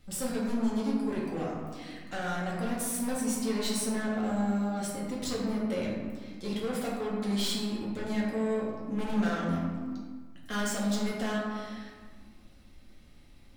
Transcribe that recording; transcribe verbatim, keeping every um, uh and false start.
se hodně měnili kurikula. A nakonec jsme zjistili, že se nám uh, vlastně ty předměty těch dvou fakult liší úplně jako minimálně. A samozřejmě ta